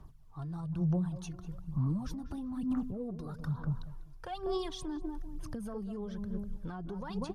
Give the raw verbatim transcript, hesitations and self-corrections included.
А на одуванчик можно поймать облако? Конечно, сказал ежик. На одуванчик